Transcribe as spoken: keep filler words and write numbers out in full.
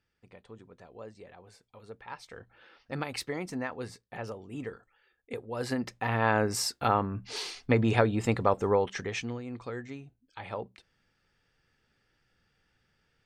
I think I told you what that was yet. I was I was a pastor, and my experience in that was as a leader. It wasn't as um, maybe how you think about the role traditionally in clergy. I helped